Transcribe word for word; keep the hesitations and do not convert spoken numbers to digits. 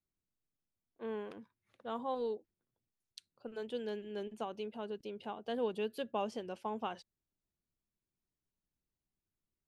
嗯，然后可能就能能早订票就订票，但是我觉得最保险的方法是